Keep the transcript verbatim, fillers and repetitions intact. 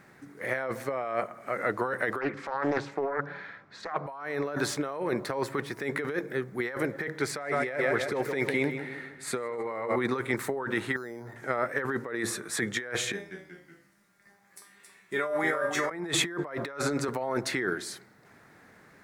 have uh, a, a, great, a great fondness for, stop by and let us know and tell us what you think of it. We haven't picked a site yet. We're still thinking. So uh, we're looking forward to hearing uh, everybody's suggestion. You know, we are joined this year by dozens of volunteers.